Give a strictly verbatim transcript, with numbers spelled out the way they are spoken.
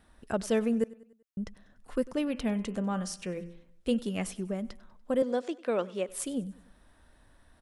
Observing the wind, quickly returned to the monastery, thinking as he went what a lovely girl he had seen.